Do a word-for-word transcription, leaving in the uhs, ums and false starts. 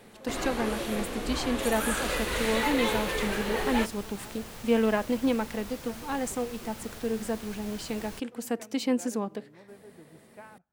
Teściowe natomiast dziesięciu radnych oświadczyło, że nie zaoszczędzili ani złotówki. Wielu radnych nie ma kredytów, ale są i tacy, których zadłużenie sięga kilkuset tysięcy złotych.